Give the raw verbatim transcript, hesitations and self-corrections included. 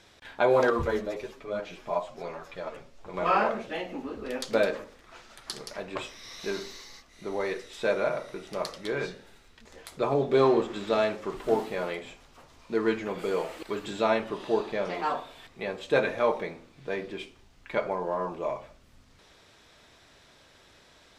I want everybody to make as much as possible in our county, no matter well, what. I understand completely. But I just, the, the way it's set up, it's not good. The whole bill was designed for poor counties. The original bill was designed for poor counties. To help. Yeah, instead of helping, they just cut one of our arms off.